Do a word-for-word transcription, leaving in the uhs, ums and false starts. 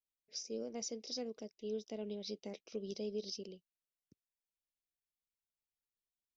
Secció de Centres Educatius de la Universitat Rovira i Virgili.